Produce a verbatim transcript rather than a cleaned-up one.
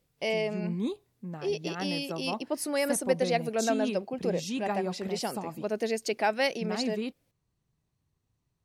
Juni? Na I, i, i, I podsumujemy sobie też, jak wyglądał nasz Dom Kultury w latach osiemdziesiątych, bo to też jest ciekawe i myślę...